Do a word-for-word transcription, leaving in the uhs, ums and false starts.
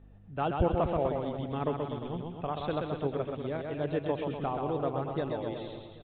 Dal portafogli di marocchino trasse la fotografia e la gettò sul tavolo davanti a Lois.